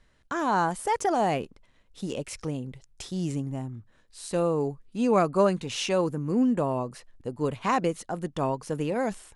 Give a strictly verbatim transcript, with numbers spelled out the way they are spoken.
"Ah, Satellite!" he exclaimed, teasing them. "So you are going to show the moon dogs the good habits of the dogs of the earth."